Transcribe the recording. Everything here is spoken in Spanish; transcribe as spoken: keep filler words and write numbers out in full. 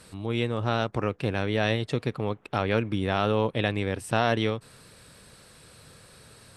muy enojada por lo que él había hecho, que como había olvidado el aniversario.